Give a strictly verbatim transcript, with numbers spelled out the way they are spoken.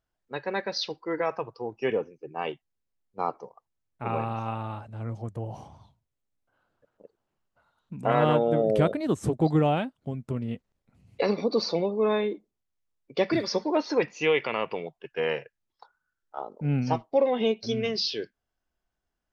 なかなか食が多分東京よりは全然ないなとは思います。ああ、なるほど。あまあ、でも逆のに言うとそこぐらい本当に。ーいや、でも本当そのぐらい、逆に言えばそこがすごい強いかなと思ってて、あの、うん札幌の平均年収